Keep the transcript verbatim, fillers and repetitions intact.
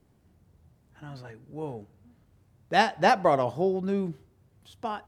And I was like, whoa. That, that brought a whole new spot